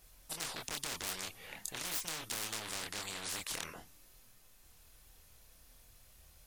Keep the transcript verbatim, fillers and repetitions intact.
Owych upodobań lisnął dolną wargę językiem.